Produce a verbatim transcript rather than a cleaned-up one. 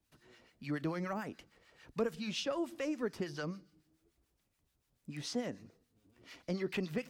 you are doing right. But if you show favoritism, you sin. And you're convicted